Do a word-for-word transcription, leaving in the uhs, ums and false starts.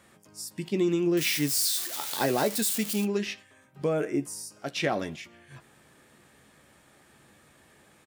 Speaking in English is... I like to speak English, but it's a challenge.